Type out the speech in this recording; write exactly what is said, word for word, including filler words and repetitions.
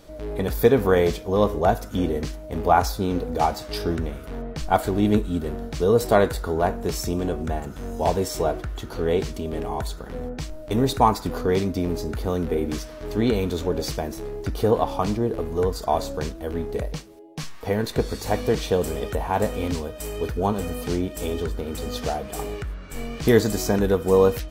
In a fit of rage, Lilith left Eden and blasphemed God's true name. After leaving Eden, Lilith started to collect the semen of men while they slept to create demon offspring. In response to creating demons and killing babies, three angels were dispensed to kill a hundred of Lilith's offspring every day. Parents could protect their children if they had an amulet with one of the three angels' names inscribed on it. Here's a descendant of Lilith.